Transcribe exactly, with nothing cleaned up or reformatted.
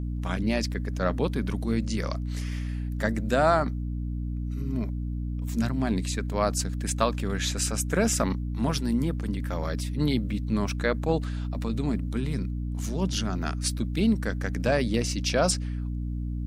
понять, как это работает, другое дело. Когда ну, в нормальных ситуациях ты сталкиваешься со стрессом, можно не паниковать, не бить ножкой о пол, а подумать, блин, вот же она, ступенька, когда я сейчас